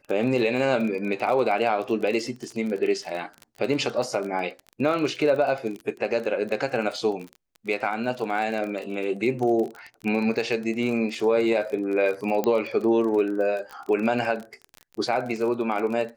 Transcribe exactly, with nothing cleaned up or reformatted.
فاهمني، لان انا م- متعود عليها على طول، بقالي ست سنين بدرسها يعني، فدي مش هتاثر معايا. انما المشكله بقى في في التجادر الدكاتره نفسهم، بيتعنتوا معانا، م- م- بيبقوا م- متشددين شويه في ال- في موضوع الحضور وال- والمنهج، وساعات بيزودوا معلومات